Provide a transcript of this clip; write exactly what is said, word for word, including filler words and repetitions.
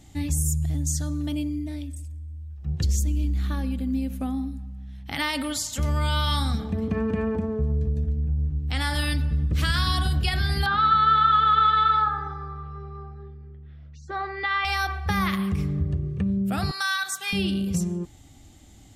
I spent so many nights just thinking how you did me wrong, and I grew strong, and I learned how to get along. So now you're back from outer space.